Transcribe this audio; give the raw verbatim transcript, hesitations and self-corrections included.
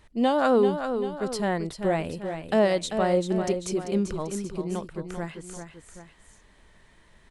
No, no, no, returned Bray, Bray urged by a vindictive impulse he could not repress.